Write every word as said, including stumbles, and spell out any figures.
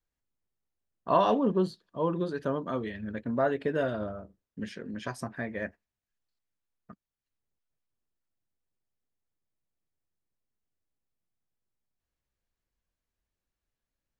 اه اول جزء، اول جزء تمام قوي يعني، لكن بعد كده مش مش احسن حاجه يعني.